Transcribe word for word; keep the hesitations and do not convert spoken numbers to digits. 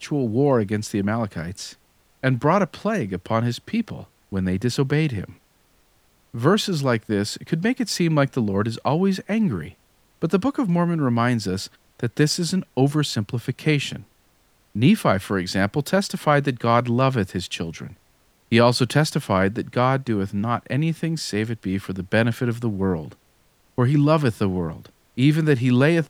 actual war against the Amalekites and brought a plague upon his people when they disobeyed him. Verses like this could make it seem like the Lord is always angry, but the Book of Mormon reminds us that this is an oversimplification. Nephi, for example, testified that God loveth his children. He also testified that God doeth not anything save it be for the benefit of the world. For he loveth the world, even that he layeth